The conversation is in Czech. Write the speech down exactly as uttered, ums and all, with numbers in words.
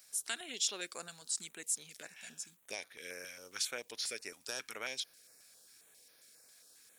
stane, že člověk onemocní plicní hypertenzí? Tak ve své podstatě u té prvé